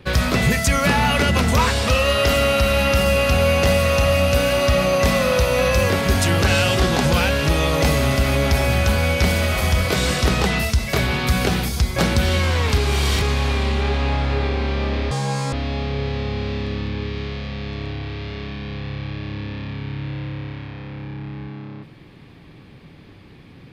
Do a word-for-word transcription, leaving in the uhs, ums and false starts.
Picture out of a clock book. Picture out of a clock